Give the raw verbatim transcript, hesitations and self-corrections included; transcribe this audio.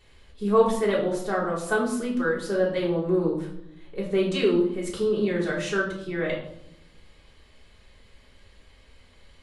He hopes that it will startle some sleeper so that they will move. If they do, his keen ears are sure to hear it.